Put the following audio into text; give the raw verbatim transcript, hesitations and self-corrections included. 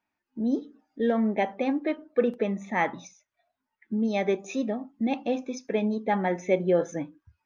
Mi longatempe pripensadis; mia decido ne estis prenita malserioze.